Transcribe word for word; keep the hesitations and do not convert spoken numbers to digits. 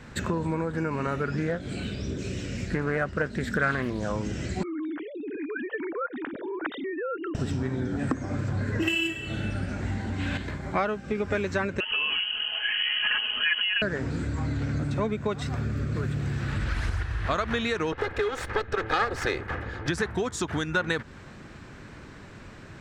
इसको मनोज ने मना कर दिया कि भाई आप प्रैक्टिस कराने नहीं आओगे। कुछ भी नहीं हुआ। आरोपी को पहले जानते? अच्छा, वो भी कोच कोच। और अब मिलिए रोहतक के उस पत्रकार से जिसे कोच सुखविंदर ने